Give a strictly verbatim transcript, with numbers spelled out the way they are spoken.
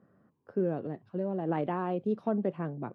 คือ ร เขาเรียกว่าอะไร รายได้ที่ค่อนไปทางแบบ